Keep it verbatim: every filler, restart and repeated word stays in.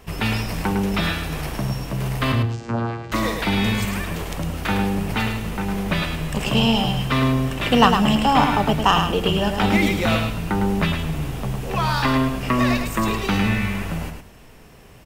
โอเคทีหลังนายก็เอาไปตากดีๆแล้วกัน